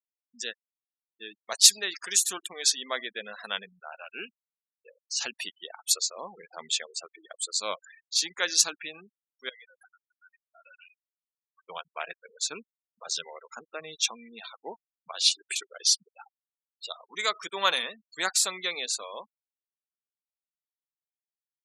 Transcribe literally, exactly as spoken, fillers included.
이제 마침내 그리스도를 통해서 임하게 되는 하나님 나라를 살피기에 앞서서, 우리 다음 시간에 살피기에 앞서서 지금까지 살핀 구약에는 하나님 나라를 그동안 말했던 것을 마지막으로 간단히 정리하고 마실 필요가 있습니다. 자, 우리가 그동안에 구약 성경에서